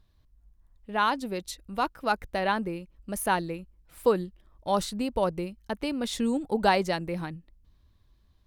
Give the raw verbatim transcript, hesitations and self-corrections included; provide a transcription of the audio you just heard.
ਰਾਜ ਵਿੱਚ ਵੱਖ ਵੱਖ ਤਰ੍ਹਾਂ ਦੇ ਮਸਾਲੇ, ਫੁੱਲ, ਔਸ਼ਧੀ ਪੌਦੇ ਅਤੇ ਮਸ਼ਰੂਮ ਉਗਾਏ ਜਾਂਦੇ ਹਨ।